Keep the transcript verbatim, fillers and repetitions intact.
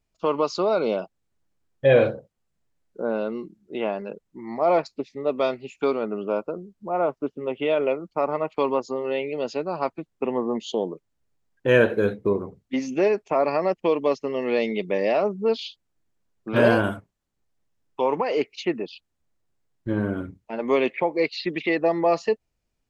çorbası var ya. Evet. e, Yani Maraş dışında ben hiç görmedim zaten. Maraş dışındaki yerlerde tarhana çorbasının rengi mesela hafif kırmızımsı olur. Evet, evet, doğru. Bizde tarhana çorbasının rengi beyazdır ve He, çorba ekşidir. he. Hani böyle çok ekşi bir şeyden bahsetmiyorum.